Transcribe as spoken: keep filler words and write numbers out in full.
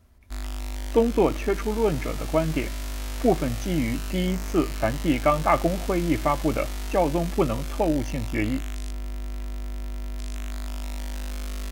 宗座缺出论者的观点部分基于第一次梵蒂冈大公会议发布的教宗不能错误性决议。